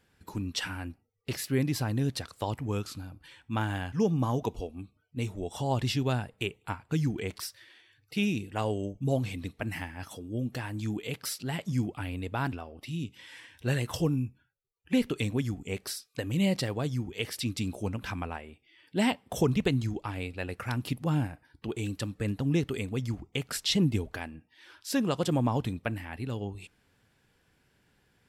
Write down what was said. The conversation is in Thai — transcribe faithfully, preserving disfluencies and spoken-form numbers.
คุณชาญ Experience Designer จาก ThoughtWorks นะครับมาร่วมเมาส์กับผมในหัวข้อที่ชื่อว่าเอะอะก็ ยู เอ็กซ์ ที่เรามองเห็นถึงปัญหาของวงการ ยู เอ็กซ์ และ ยู ไอ ในบ้านเราที่หลายๆคนเรียกตัวเองว่า ยู เอ็กซ์ แต่ไม่แน่ใจว่า ยู เอ็กซ์ จริงๆควรต้องทำอะไรและคนที่เป็น ยู ไอ หลายๆครั้งคิดว่าตัวเองจำเป็นต้องเรียกตัวเองว่า ยู เอ็กซ์ เช่นเดียวกันซึ่งเราก็จะมาเมาส์ถึงปัญหาที่เรา